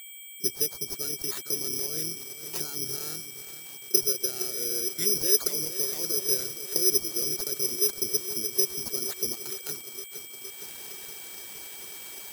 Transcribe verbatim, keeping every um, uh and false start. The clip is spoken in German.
mit sechsundzwanzig Komma neun Kilometer pro Stunde ist er da äh, ihm selbst auch noch voraus aus der Folgesaison zweitausendsechzehn siebzehn mit sechsundzwanzig Komma acht acht.